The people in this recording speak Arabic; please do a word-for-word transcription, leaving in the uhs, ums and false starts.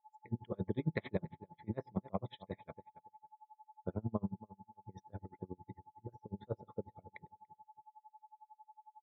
انتوا قادرين تحلموا، في ناس ما بتعرفش تحلم، فهم ما ما ما بيستاهلوا الأبد، بس مش هتختلف على كده.